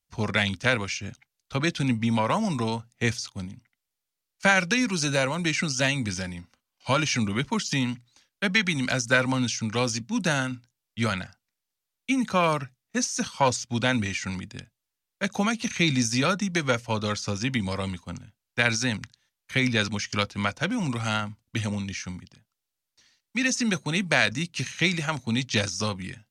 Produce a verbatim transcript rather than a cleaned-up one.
پررنگتر باشه تا بتونیم بیمارامون رو حفظ کنیم. فردای روز درمان بهشون زنگ بزنیم، حالشون رو بپرسیم و ببینیم از درمانشون راضی بودن یا نه. این کار حس خاص بودن بهشون میده و کمک خیلی زیادی به وفادارسازی بیمارا میکنه. در ضمن خیلی از مشکلات مطب اون رو هم بهمون نشون میده. میرسیم به خونه بعدی که خیلی هم خونه جذابیه.